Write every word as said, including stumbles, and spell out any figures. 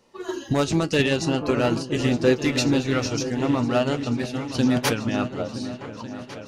Molts materials naturals i sintètics més grossos que una membrana també són semipermeables.